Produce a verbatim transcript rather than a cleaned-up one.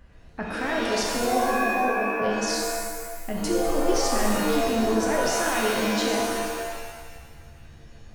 A crowd was created before the place, and two policemen were keeping those outside in check.